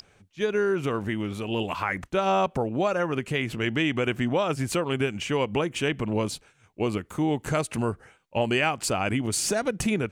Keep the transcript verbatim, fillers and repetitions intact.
jitters or if he was a little hyped up or whatever the case may be. But if he was, he certainly didn't show it. Blake Shapen was was a cool customer on the outside. He was seventeen of